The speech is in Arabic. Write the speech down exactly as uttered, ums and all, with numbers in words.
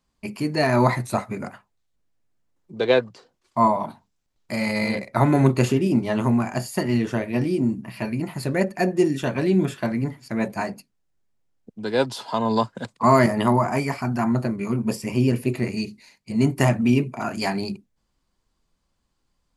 كده واحد صاحبي بقى. بجد. اه. مم. آه، هم منتشرين، يعني هم اساسا اللي شغالين خريجين حسابات قد اللي شغالين مش خريجين حسابات عادي. بجد سبحان الله. اه، يعني هو اي حد عامة بيقول، بس هي الفكرة ايه؟ ان انت بيبقى يعني